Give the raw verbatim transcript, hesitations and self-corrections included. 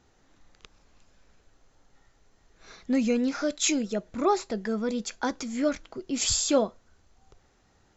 но я не хочу я просто говорить отвертку и все